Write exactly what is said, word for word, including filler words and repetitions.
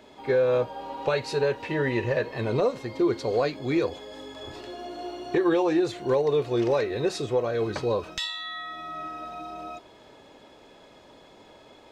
uh, bikes of that period had. And another thing too, it's a light wheel. It really is relatively light, and this is what I always love.